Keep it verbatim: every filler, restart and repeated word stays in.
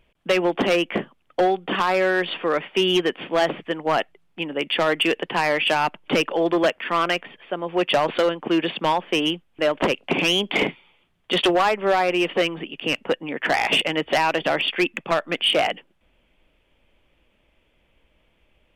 they will take old tires for a fee that's less than what you know they charge you at the tire shop. Take old electronics, some of which also include a small fee. They'll take paint, just a wide variety of things that you can't put in your trash, and it's out at our street department shed.